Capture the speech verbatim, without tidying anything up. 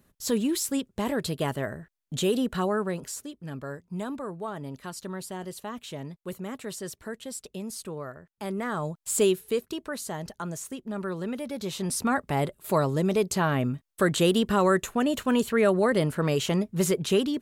so you sleep better together. J D Power ranks Sleep Number number one in customer satisfaction with mattresses purchased in-store. And now, save fifty percent on the Sleep Number Limited Edition Smart Bed for a limited time. For J D Power twenty twenty-three award information, visit j d